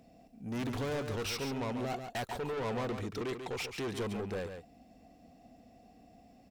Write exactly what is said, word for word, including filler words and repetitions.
নির্ভয়া ধর্ষণ মামলা এখনো আমার ভিতরে কষ্টের জন্ম দেয়।